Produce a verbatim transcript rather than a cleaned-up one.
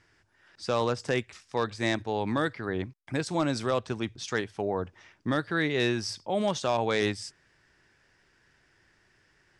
So let's take, for example, Mercury. This one is relatively straightforward. Mercury is almost always